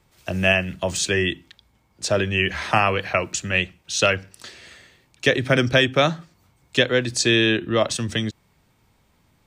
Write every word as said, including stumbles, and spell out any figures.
and then obviously telling you how it helps me. So get your pen and paper, get ready to write some things